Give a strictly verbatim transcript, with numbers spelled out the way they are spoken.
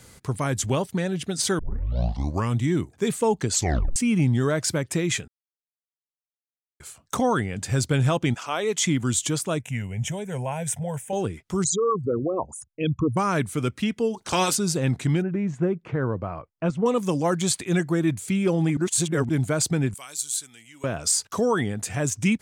provides wealth management services around you. They focus on exceeding your expectations. Corient has been helping high achievers just like you enjoy their lives more fully, preserve their wealth, and provide for the people, causes, and communities they care about. As one of the largest integrated fee-only investment advisors in the U S, Corient has deep